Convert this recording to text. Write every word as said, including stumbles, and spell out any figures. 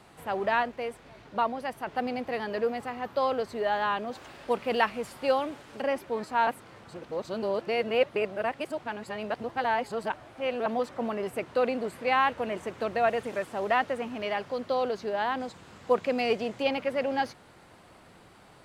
restaurantes. Vamos a estar también entregándole un mensaje a todos los ciudadanos, porque la gestión responsable, sobre todo son dos, de Pedra que Soca, no están invadiendo eso, vamos como en el sector industrial, con el sector de bares y restaurantes, en general con todos los ciudadanos, porque Medellín tiene que ser una ciudad